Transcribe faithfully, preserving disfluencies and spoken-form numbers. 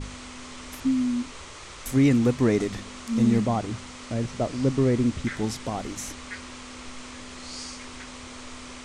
be free and liberated mm. in your body, right? It's about liberating people's bodies.